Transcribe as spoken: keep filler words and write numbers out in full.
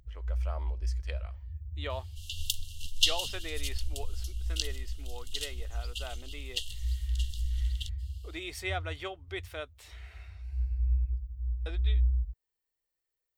plocka fram och diskutera. Ja. Ja, och sen är det ju små, sen är det ju små grejer här och där, men det är och det är så jävla jobbigt för att alltså, du